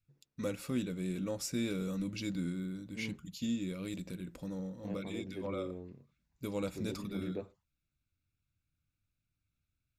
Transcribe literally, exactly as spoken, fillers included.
Malfoy, il avait lancé euh, un objet de, de je sais Hmm. plus qui, et Harry, il est allé le prendre en, en Un, un balai objet devant la, de, devant la de fenêtre Dobby dans les de... bas.